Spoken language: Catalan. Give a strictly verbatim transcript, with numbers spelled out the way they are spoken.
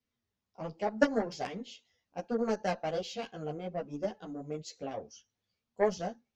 Al cap de molts anys, ha tornat a aparèixer en la meva vida en moments claus, cosa